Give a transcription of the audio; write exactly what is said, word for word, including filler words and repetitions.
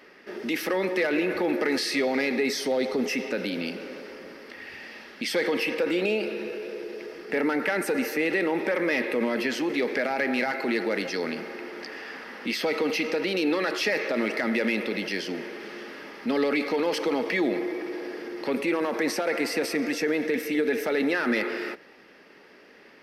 di fronte all'incomprensione dei suoi concittadini. I suoi concittadini, per mancanza di fede, non permettono a Gesù di operare miracoli e guarigioni. I suoi concittadini non accettano il cambiamento di Gesù, non lo riconoscono più, continuano a pensare che sia semplicemente il figlio del falegname.